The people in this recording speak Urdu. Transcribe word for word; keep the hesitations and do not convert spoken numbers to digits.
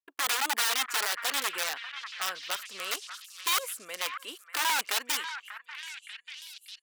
ترنگ گاڑی چلا کر لے گیا اور وقت میں تیس منٹ کی کمی کر دی۔